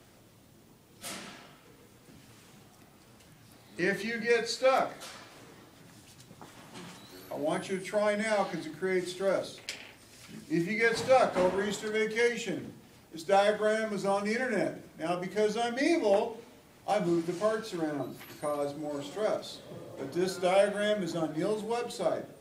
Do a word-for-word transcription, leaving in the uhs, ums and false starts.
If you get stuck, I want you to try now because it creates stress. If you get stuck over Easter vacation, this diagram is on the internet. Now because I'm evil, I move the parts around to cause more stress. But this diagram is on Neil's website.